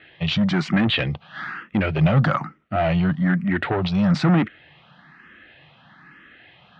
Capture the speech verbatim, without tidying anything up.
As you just mentioned, you know, the no-go. Uh, you're, you're, you're towards the end. So many